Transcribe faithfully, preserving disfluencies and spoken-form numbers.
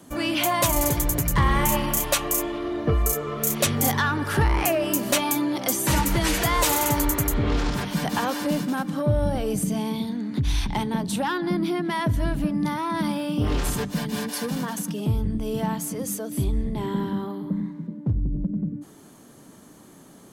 We had I I'm craving something bad. I'll pick my poison and I drown in him every night. Slipping into my skin, the ice is so thin now.